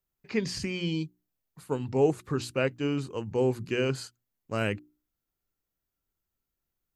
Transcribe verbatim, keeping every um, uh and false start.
can see from both perspectives of both gifts, like